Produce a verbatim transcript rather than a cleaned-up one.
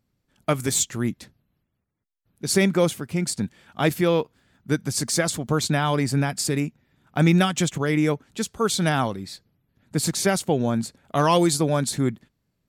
of the street. The same goes for Kingston. I feel that the successful personalities in that city, I mean, not just radio, just personalities, the successful ones are always the ones who would